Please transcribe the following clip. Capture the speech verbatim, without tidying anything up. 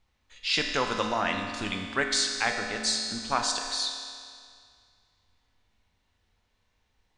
shipped over the line including bricks, aggregates, and plastics.